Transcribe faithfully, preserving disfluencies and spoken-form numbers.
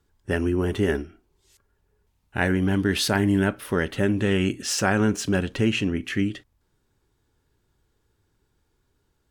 Then we went in. I remember signing up for a ten-day silence meditation retreat.